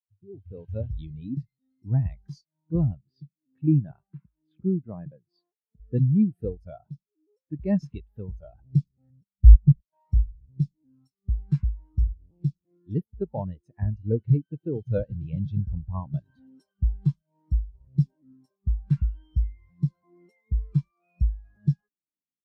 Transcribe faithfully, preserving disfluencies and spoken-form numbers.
fuel filter, you need rags, gloves, cleaner, screwdrivers, the new filter, the gasket filter. Lift the bonnet and locate the filter in the engine compartment.